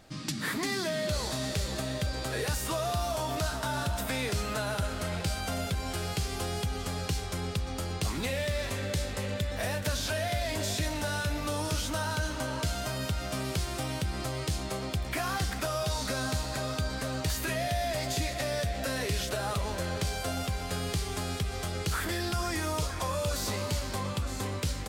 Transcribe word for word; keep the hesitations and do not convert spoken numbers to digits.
Хмелел, я словно от вина. Мне эта женщина нужна. Как долго встречи этой ждал. Хмельную осень